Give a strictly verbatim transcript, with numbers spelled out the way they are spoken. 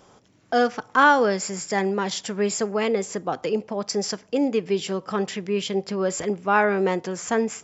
Earth Hours has done much to raise awareness about the importance of individual contribution towards environmental sustainability.